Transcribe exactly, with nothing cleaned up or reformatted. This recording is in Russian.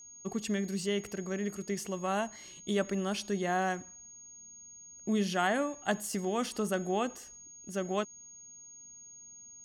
куча моих друзей, которые говорили крутые слова, и я поняла, что я уезжаю от всего, что за год, за год